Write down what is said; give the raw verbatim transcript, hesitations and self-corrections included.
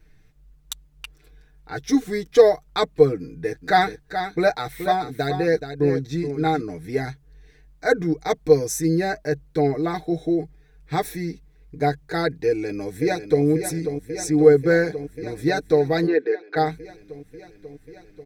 Atsuƒui tsɔ apel ɖeka kple afã da ɖe kplɔ̃ dzi na nɔvia. Eɖu apel si nye etɔ̃ la xoxo hafi gaka ɖe le nɔvia tɔ ŋuti si wɔe be nɔvia tɔ va nye ɖeka.